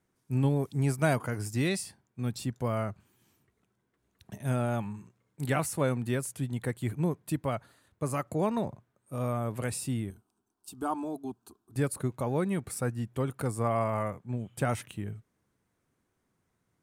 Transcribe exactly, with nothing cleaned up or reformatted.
Ну, не знаю, как здесь, но типа эм, я в своем детстве никаких... Ну, типа по закону э, в России тебя могут в детскую колонию посадить только за, ну, тяжкие